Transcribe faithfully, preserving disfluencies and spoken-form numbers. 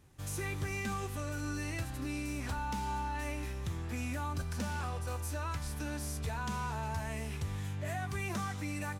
Take me over, lift me high. Beyond the clouds, I'll touch the sky. Every heartbeat I